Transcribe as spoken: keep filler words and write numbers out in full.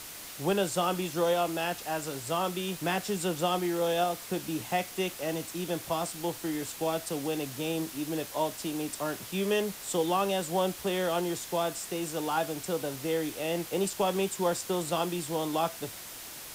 Win a Zombies Royale match as a zombie. Matches of Zombie Royale could be hectic, and it's even possible for your squad to win a game even if all teammates aren't human, so long as one player on your squad stays alive until the very end. Any squad mates who are still zombies will unlock the